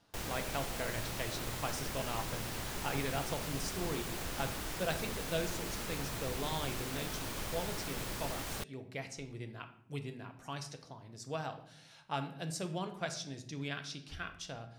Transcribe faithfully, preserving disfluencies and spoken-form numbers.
like healthcare and education, the price has gone up, and uh, you know, that's often the story. Uh, but I think that those sorts of things belie the nature and quality of the products that you're getting within that within that price decline as well. Um, and so one question is, do we actually capture